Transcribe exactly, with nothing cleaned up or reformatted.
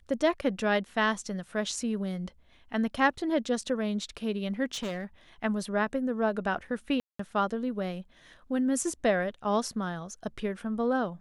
The deck had dried fast in the fresh sea wind, and the captain had just arranged Katy in her chair and was wrapping the rug about her feet in a fatherly way when Missus Barrett, all smiles, appeared from below.